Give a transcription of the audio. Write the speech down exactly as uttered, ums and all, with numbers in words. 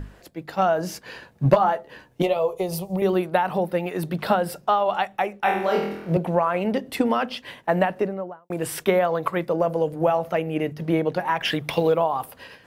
It's because, but, you know, is really, that whole thing is because, oh, I, I, I like the grind too much, and that didn't allow me to scale and create the level of wealth I needed to be able to actually pull it off.